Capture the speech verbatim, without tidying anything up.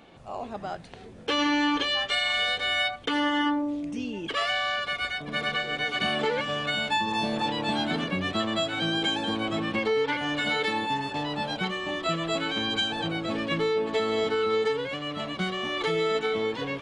Oh, how about D?